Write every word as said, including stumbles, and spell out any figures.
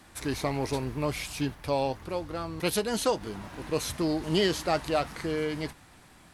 samorządności to program precedensowy. Po prostu nie jest tak jak niektóre